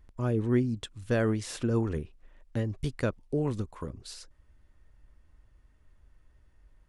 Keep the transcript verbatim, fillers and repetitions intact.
I read very slowly and pick up all the crumbs.